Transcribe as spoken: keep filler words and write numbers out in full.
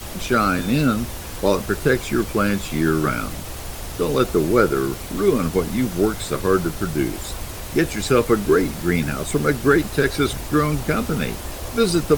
shine in while it protects your plants year-round. Don't let the weather ruin what you've worked so hard to produce. Get yourself a great greenhouse from a great Texas-grown company. Visit the